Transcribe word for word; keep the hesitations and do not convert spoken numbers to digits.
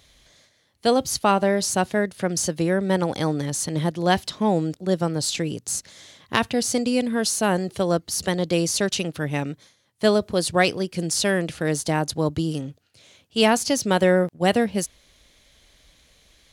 Philip's father suffered from severe mental illness and had left home to live on the streets. After Cindy and her son, Philip, spent a day searching for him, Philip was rightly concerned for his dad's well-being. He asked his mother whether his